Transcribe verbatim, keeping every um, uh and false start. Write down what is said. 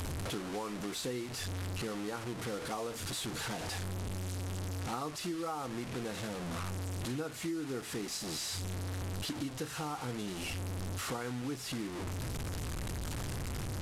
chapter one, verse eight, Yirmiyahu Perek Aleph, Pasuk Chet. Al tira mipnehem, do not fear their faces. Ki itecha ani, for I am with you.